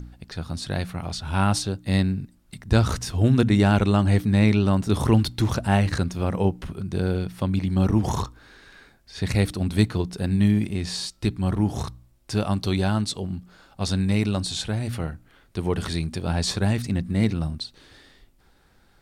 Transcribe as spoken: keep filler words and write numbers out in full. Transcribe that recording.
Ik zag een schrijver als Haase en ik dacht, honderden jaren lang heeft Nederland de grond toegeëigend waarop de familie Maroeg zich heeft ontwikkeld. En nu is Tip Maroeg te Antilliaans om als een Nederlandse schrijver te worden gezien, terwijl hij schrijft in het Nederlands.